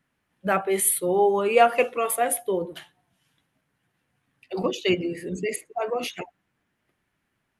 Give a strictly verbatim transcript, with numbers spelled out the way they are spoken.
da pessoa e aquele processo todo. Eu gostei disso, não sei se tu vai gostar.